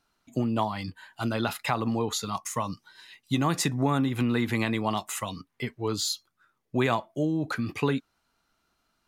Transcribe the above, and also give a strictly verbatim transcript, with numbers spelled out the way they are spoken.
or nine, and they left Callum Wilson up front. United weren't even leaving anyone up front. It was, we are all complete